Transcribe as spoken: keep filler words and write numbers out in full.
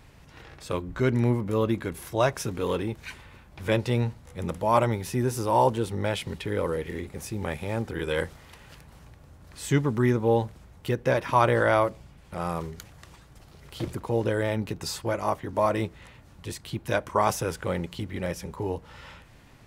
So good movability, good flexibility. Venting in the bottom. You can see this is all just mesh material right here. You can see my hand through there. Super breathable. Get that hot air out. Um, keep the cold air in. Get the sweat off your body. Just keep that process going to keep you nice and cool.